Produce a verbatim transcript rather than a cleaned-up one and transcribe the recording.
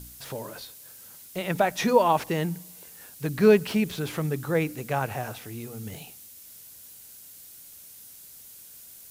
for us. In fact, too often, the good keeps us from the great that God has for you and me.